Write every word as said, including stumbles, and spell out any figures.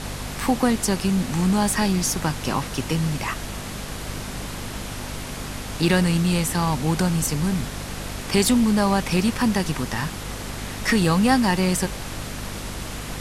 포괄적인 문화사일 수밖에 없기 때문이다. 이런 의미에서 모더니즘은 대중문화와 대립한다기보다 그 영향 아래에서